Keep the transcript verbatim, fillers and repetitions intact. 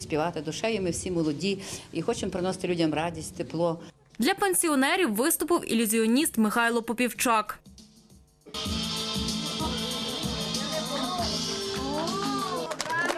Співати душею, ми всі молоді і хочемо приносити людям радість, тепло. Для пенсіонерів виступив ілюзіоніст Михайло Попівчак.